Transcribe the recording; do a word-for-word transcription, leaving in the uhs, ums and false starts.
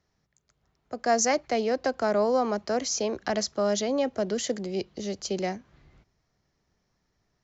показать тойота королла мотор семь а расположение подушек движителя